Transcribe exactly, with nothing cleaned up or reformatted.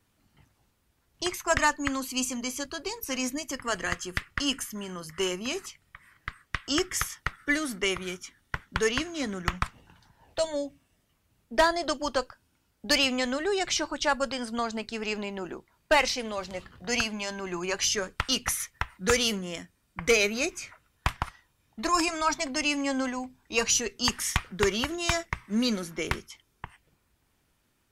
Х квадрат мінус вісімдесят один – це різниця квадратів. Х мінус дев'ять, х плюс дев'ять дорівнює нулю. Тому даний добуток дорівнює нулю, якщо хоча б один з множників рівний нулю. Перший множник дорівнює нулю, якщо х дорівнює дев'ять. Другий множник дорівнює нулю, якщо х дорівнює мінус дев'ять.